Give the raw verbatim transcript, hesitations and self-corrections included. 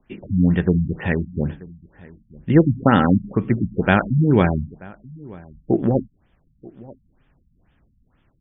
It's kind of invitation. The other side could be just about anywhere. But what